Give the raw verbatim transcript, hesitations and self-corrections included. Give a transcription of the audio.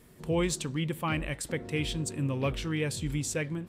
Poised to redefine expectations in the luxury S U V segment,